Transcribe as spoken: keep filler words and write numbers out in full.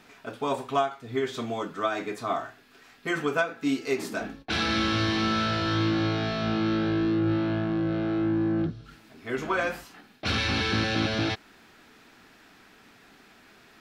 At twelve o'clock to hear some more dry guitar. Here's Without the eighth step. And here's with.